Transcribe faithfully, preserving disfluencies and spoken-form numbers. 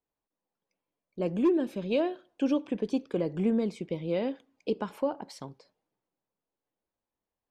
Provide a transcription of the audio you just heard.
La glume inférieure, toujours plus petite que la glumelle supérieure, est parfois absente.